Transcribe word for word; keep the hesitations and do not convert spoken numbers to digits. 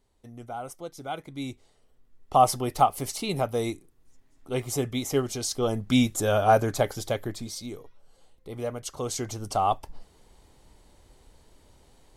in Nevada splits. Nevada could be possibly top fifteen had they, like you said, beat San Francisco and beat uh, either Texas Tech or T C U. They'd be that much closer to the top.